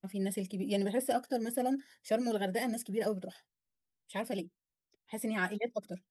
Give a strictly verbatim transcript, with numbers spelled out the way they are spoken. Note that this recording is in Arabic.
في الناس الكبي يعني باحس أكتر مثلًا شرم والغردقة الناس كبيرة أوي بتروحها، مش عارفة ليه، باحس إن هي عائلات أكتر.